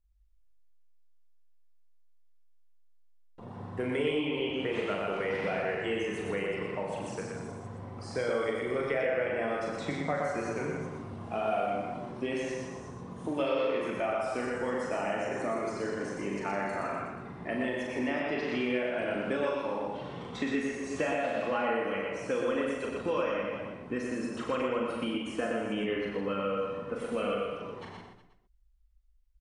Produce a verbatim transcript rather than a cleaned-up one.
The main unique thing about the Wave Glider is its wave propulsion system. So if you look at it right now, it's a two-part system. Um, this float is about surfboard size. It's on the surface the entire time. And then it's connected via an umbilical to this set of glider waves. So when it's deployed, this is twenty-one feet, seven meters below the float.